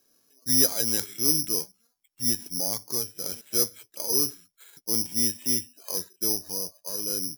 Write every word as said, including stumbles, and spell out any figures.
wie eine Stunde, stieß Markus erschöpft aus und ließ sich aufs Sofa fallen.